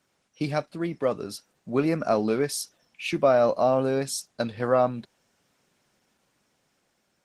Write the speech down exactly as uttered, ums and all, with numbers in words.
He had three brothers, William L. Lewis, Shubael R. Lewis, and Hiram